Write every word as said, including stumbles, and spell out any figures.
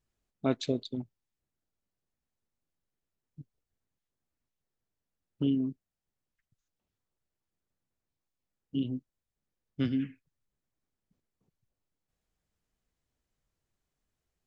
अच्छा अच्छा। हम्म। हम्म। हम्म।